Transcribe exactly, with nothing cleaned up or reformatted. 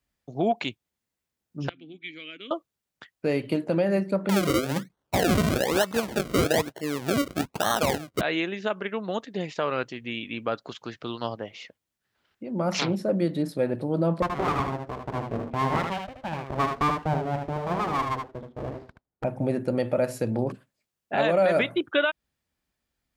O Hulk? Sabe o Hulk jogador? Sei, que ele também é de Campina Grande, né? Aí eles abriram um monte de restaurante de, de bate cuscuz pelo Nordeste. Que massa, eu nem sabia disso, velho. Depois eu vou dar uma procurada. A comida também parece ser boa. É, agora... é bem típica da...